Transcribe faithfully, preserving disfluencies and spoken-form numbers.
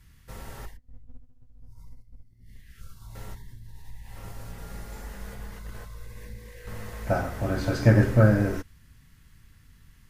Claro, por eso es que después